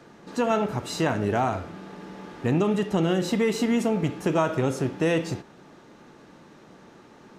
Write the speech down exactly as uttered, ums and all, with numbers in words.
특정한 값이 아니라 랜덤 지터는 십의 십이성 비트가 되었을 때